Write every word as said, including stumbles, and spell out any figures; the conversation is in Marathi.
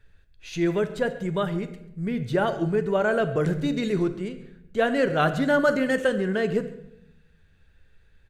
शेवटच्या तिमाहीत मी ज्या उमेदवाराला बढती दिली होती त्याने राजीनामा देण्याचा निर्णय घेत